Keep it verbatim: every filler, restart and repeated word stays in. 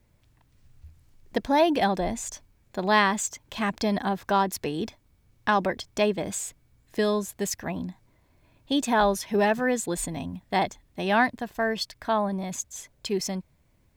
The plague eldest, the last captain of Godspeed, Albert Davis, fills the screen. He tells whoever is listening that they aren't the first colonists to send.